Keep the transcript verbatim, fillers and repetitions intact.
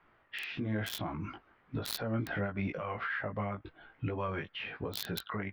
Schneerson, the seventh Rebbe of Chabad Lubavitch, was his great